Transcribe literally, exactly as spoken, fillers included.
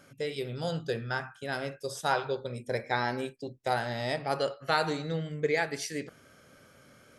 io mi monto in macchina, metto, salgo con i tre cani, tutta, eh, vado, vado in Umbria, decido di